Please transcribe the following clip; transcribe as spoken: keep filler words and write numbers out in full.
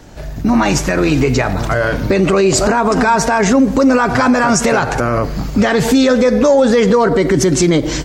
Nu mai stărui degeaba. Aia... Pentru o ispravă ca asta ajung până la camera înstelată. Da. Dar fi el de douăzeci de ori pe cât se ține